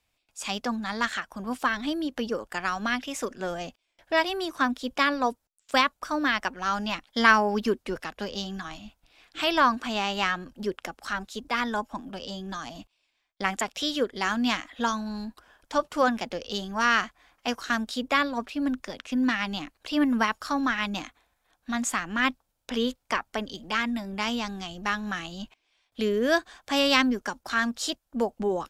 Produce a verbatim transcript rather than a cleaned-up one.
ใช้ตรงนั้นล่ะค่ะคุณผู้ฟังให้มีประโยชน์กับเรามากที่สุดเลยเวลาที่มีความคิดด้านลบแวบเข้ามากับเราเนี่ยเราหยุดอยู่กับตัวเองหน่อยให้ลองพยายามหยุดกับความคิดด้านลบของตัวเองหน่อยหลังจากที่หยุดแล้วเนี่ยลองทบทวนกับตัวเองว่าไอ้ความคิดด้านลบที่มันเกิดขึ้นมาเนี่ยที่มันแวบเข้ามาเนี่ยมันสามารถพลิกกลับเป็นอีกด้านหนึ่งได้ยังไงบ้างไหมหรือพยายามอยู่กับความคิดบวก